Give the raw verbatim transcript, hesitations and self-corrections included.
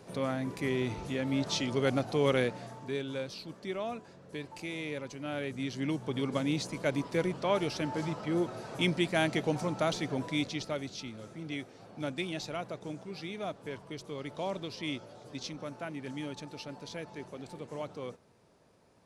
Anche gli amici, il governatore del Sud Tirol, perché ragionare di sviluppo, di urbanistica, di territorio sempre di più implica anche confrontarsi con chi ci sta vicino. Quindi una degna serata conclusiva per questo ricordo sì, di cinquanta anni del millenovecentosessantasette, quando è stato approvato